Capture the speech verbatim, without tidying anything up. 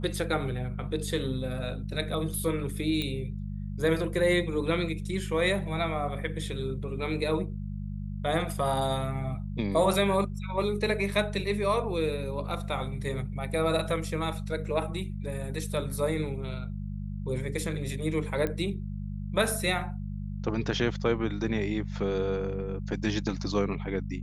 حبيتش اكمل يعني، ما حبيتش ال- التراك قوي، خصوصا انه في زي ما تقول كده ايه بروجرامنج كتير شويه، وانا ما بحبش البروجرامنج قوي، فاهم؟ ف امم. فهو زي ما قلت زي ما قلت لك ايه، خدت الاي في ار ووقفت على الانتنه. بعد كده بدات امشي بقى في تراك لوحدي، ديجيتال ديزاين وفيريفيكيشن انجينير والحاجات دي، بس يعني. طب انت شايف طيب الدنيا ايه في في الديجيتال ديزاين والحاجات دي؟